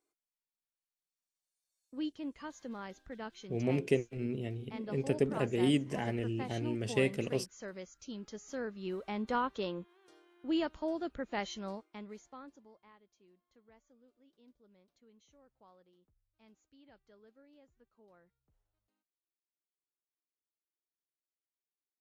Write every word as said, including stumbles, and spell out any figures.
وممكن يعني انت تبقى بعيد عن عن المشاكل اصلا. We uphold a professional and responsible attitude to resolutely implement to ensure quality and speed up delivery as the core.